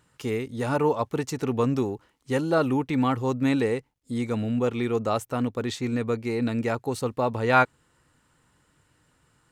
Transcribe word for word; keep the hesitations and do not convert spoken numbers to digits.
ಕ್ಕೆ ಯಾರೋ ಅಪರಿಚಿತ್ರು ಬಂದು ಎಲ್ಲ ಲೂಟಿ ಮಾಡ್ಹೋದ್ಮೇಲೆ ಈಗ ಮುಂಬರ್ಲಿರೋ ದಾಸ್ತಾನು ಪರಿಶೀಲ್ನೆ ಬಗ್ಗೆ ನಂಗ್ಯಾಕೋ ಸ್ವಲ್ಪ ಭಯ.